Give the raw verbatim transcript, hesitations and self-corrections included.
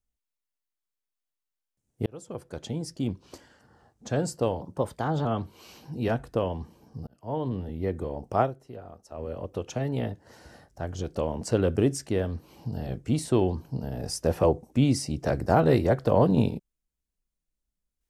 Jarosław Kaczyński często powtarza, jak to on, jego partia, całe otoczenie, także to celebryckie PiSu, z T V PiS i tak dalej, jak to oni